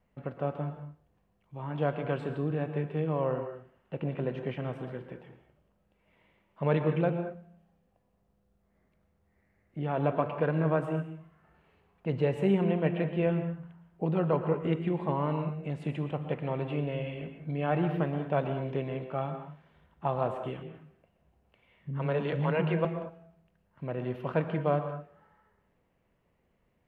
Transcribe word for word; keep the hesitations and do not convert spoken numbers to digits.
पढ़ता था, वहाँ जाके घर से दूर रहते थे और टेक्निकल एजुकेशन हासिल करते थे। हमारी गुड लक या अल्लाह पाक की करम नवाजी कि जैसे ही हमने मैट्रिक किया उधर doctor A Q Khan institute of technology ने मियारी फ़नी तालीम देने का आगाज़ किया। हमारे लिए ऑनर की बात, हमारे लिए फ़ख्र की बात